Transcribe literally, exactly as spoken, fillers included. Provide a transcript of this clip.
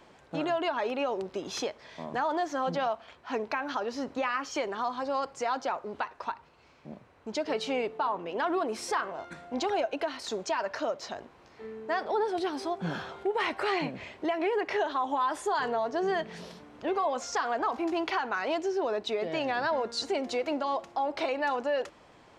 一六六还一六五底线，嗯、然后我那时候就很刚好就是压线，然后他说只要缴五百块，嗯、你就可以去报名。然后如果你上了，你就会有一个暑假的课程。那我那时候就想说，五百块两个月的课好划算哦，就是。如果我上了，那我拼拼看嘛，因为这是我的决定啊。那我之前决定都 OK， 那我这